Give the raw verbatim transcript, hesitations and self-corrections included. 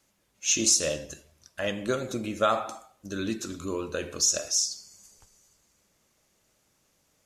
She said, "I am going to give up the little gold I possess."